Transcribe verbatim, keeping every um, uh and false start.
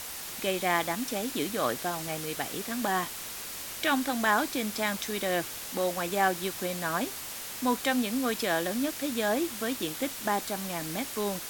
gây ra đám cháy dữ dội vào ngày mười bảy tháng ba. Trong thông báo trên trang Twitter, Bộ Ngoại giao Ukraine nói, một trong những ngôi chợ lớn nhất thế giới với diện tích ba trăm nghìn mét vuông